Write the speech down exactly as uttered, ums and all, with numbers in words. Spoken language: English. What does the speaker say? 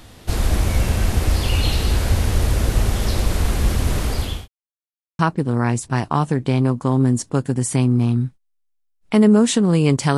Popularized by author Daniel Goleman's book of the same name. An emotionally intelligent